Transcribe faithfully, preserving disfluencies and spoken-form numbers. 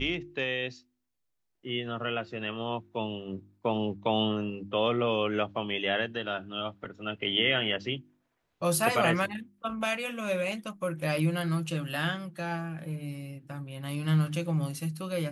chistes y nos relacionemos con, con, con todos los, los familiares de las nuevas personas que llegan y así. O sea, ¿Te de igual parece? manera son varios los eventos porque hay una noche blanca, eh, también hay una noche, como dices tú, que ya